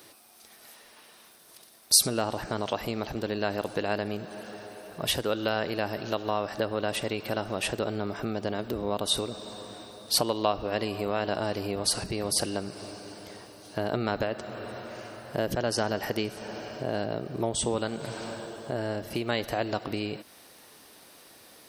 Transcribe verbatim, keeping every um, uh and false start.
بسم الله الرحمن الرحيم. الحمد لله رب العالمين، وأشهد أن لا إله إلا الله وحده لا شريك له، وأشهد أن محمدا عبده ورسوله صلى الله عليه وعلى آله وصحبه وسلم. أما بعد، فلا زال الحديث موصولا فيما يتعلق